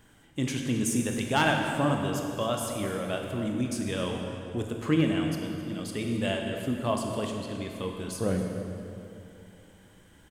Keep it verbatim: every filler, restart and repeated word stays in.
Interesting to see that they got out in front of this bus here about three weeks ago with the pre-announcement, you know, stating that their food cost inflation was going to be a focus. Right.